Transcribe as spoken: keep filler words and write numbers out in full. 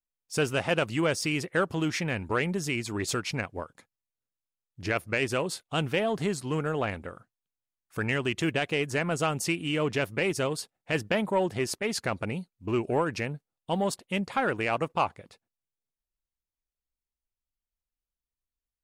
says the head of U S C's Air Pollution and Brain Disease Research Network. Jeff Bezos unveiled his lunar lander. For nearly two decades, Amazon C E O Jeff Bezos has bankrolled his space company, Blue Origin, almost entirely out of pocket.